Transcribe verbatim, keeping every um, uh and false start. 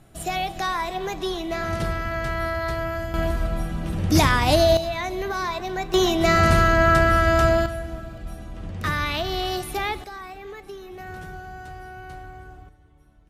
सरकार मदीना लाए अनवार मदीना